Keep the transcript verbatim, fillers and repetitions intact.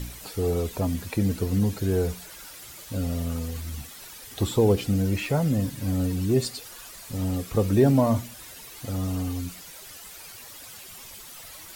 там какими-то внутри тусовочными вещами, есть проблема